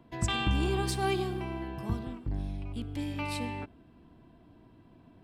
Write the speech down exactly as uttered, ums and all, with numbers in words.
Scandire for you, calling i bitch.